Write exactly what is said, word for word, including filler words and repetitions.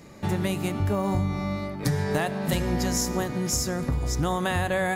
To make it go, that thing just went in circles, no matter